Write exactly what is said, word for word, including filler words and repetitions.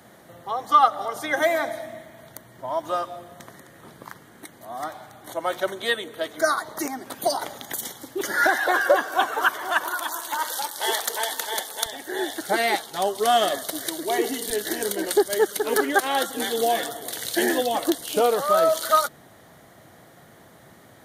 Palms up. I want to see your hands. Palms up. All right. Somebody come and get him. Take him. God damn it. Fuck. Pat, don't rub. The way he just hit him in the face. Open your eyes into the water. Into the water. Shutter face.